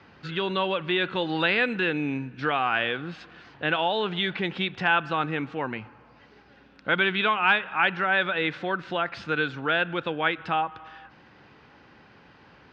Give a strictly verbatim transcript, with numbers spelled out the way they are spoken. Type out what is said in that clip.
you'll know what vehicle Landon drives, and all of you can keep tabs on him for me. All right, but if you don't, I, I drive a Ford Flex that is red with a white top.